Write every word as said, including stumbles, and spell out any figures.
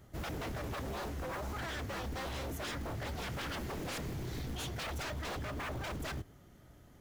Nghiên cứu khoa học về cây ăn quả của các nhà khoa học Nhật Bản, ngang qua cho thấy có một hợp chất